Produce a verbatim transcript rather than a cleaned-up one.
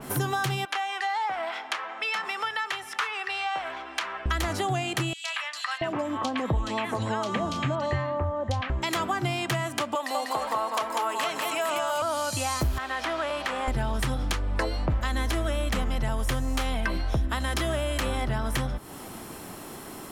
So mommy, baby, me and me when I'm screaming, yeah. And I just wait the and I want neighbors, but but more coco, yeah. And I just wait there, that was so. And I just wait there, me that was so. And I just wait there, that was so.